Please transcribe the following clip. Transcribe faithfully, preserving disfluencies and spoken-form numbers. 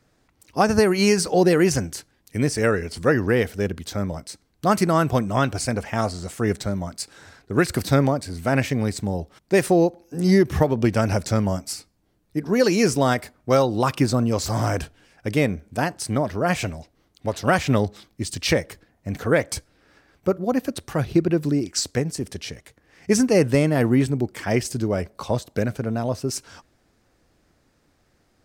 Either there is or there isn't. In this area, it's very rare for there to be termites. ninety-nine point nine percent of houses are free of termites. The risk of termites is vanishingly small. Therefore, you probably don't have termites. It really is like, well, luck is on your side. Again, that's not rational. What's rational is to check and correct. But what if it's prohibitively expensive to check? Isn't there then a reasonable case to do a cost-benefit analysis?